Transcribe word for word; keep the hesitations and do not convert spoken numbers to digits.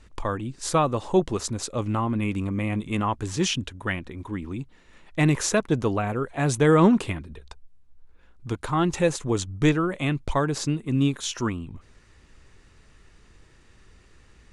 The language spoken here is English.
Party saw the hopelessness of nominating a man in opposition to Grant and Greeley and accepted the latter as their own candidate. The contest was bitter and partisan in the extreme.